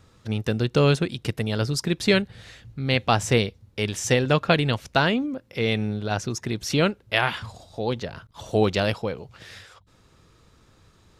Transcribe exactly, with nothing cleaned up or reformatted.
Nintendo y todo eso, y que tenía la suscripción, me pasé el Zelda Ocarina of Time en la suscripción. ¡Ah, joya! Joya de juego.